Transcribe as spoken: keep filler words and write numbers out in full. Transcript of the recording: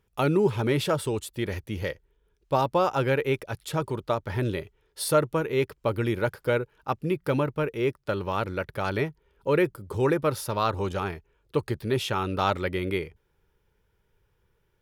انو ہمیشہ سوچتی رہتی ہے، پاپا اگر ایک اچھا کرتا پہن لیں، سر پر ایک پگڑی رکھ کر اپنی کمر پر ایک تلوار لٹکا لیں اور ایک گھوڑے پر سوار ہو جائیں تو کتنے شاندار لگیں گے۔